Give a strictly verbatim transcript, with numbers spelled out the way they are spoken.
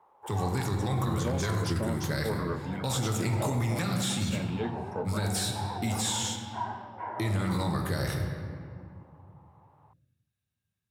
toch wel degelijk langer en dergelijke kunnen krijgen. Als ze dat in combinatie met iets in hun longen krijgen.